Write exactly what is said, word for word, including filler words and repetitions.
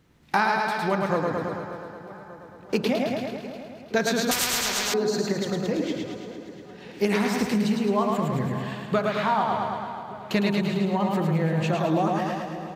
Act one program. It can't. That's just not realistic expectation. It has to continue on from here. But how can it continue on from here, inshalAllah?